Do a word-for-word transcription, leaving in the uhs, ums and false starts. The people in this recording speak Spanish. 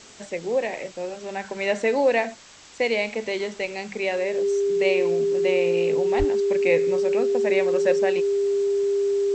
segura. Entonces, una comida segura sería en que ellos tengan criaderos de, hu- de humanos, porque nosotros pasaríamos a ser salinos